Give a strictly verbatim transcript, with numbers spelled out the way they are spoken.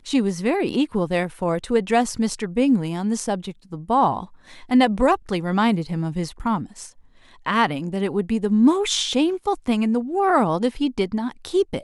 She was very equal, therefore, to address Mister Bingley on the subject of the ball, and abruptly reminded him of his promise, adding that it would be the most shameful thing in the world if he did not keep it.